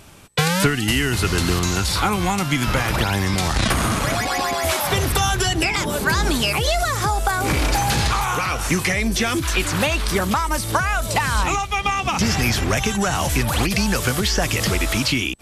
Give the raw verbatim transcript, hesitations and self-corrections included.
thirty years I've been doing this. I don't want to be the bad guy anymore. It's been fun, but you're not from here. Are you a hobo? Ralph, you game jumped? It's make your mama's proud time. I love my mama. Disney's Wreck-It Ralph in three D November second. Rated P G.